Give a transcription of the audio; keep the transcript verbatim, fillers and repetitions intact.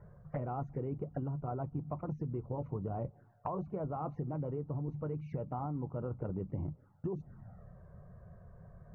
eras करे कि अल्लाह ताला की पकड़ से बेखौफ हो जाए और उसके अजाब से न डरे, तो हम उस पर एक शैतान मुकर्रर कर देते हैं जो